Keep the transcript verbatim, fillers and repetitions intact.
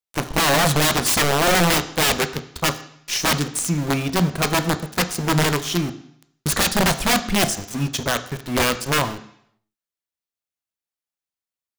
The paws made of ceramic fabric of tough, shredded seaweed and covered with a flexible metal sheet was cut into three pieces, each about fifty yards long.